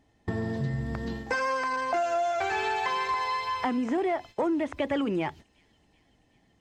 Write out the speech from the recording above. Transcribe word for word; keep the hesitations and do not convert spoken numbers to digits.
Emissora Ondes Catalunya.